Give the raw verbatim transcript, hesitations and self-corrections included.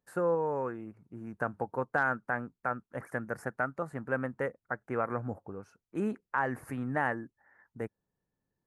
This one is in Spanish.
Eso y, y tampoco tan, tan, tan extenderse tanto, simplemente activar los músculos. Y al final